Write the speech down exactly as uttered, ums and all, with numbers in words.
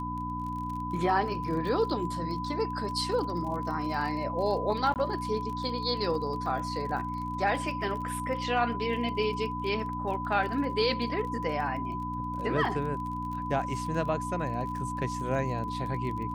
Yani görüyordum tabii ki ve kaçıyordum oradan yani. O onlar bana tehlikeli geliyordu o tarz şeyler. Gerçekten o kız kaçıran birine değecek diye hep korkardım ve değebilirdi de yani. Değil Evet mi? evet. Ya ismine baksana ya, kız kaçıran, yani şaka gibi.